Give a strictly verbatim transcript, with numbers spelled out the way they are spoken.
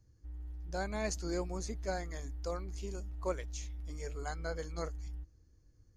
Dana estudió música en el Thornhill College, en Irlanda del Norte.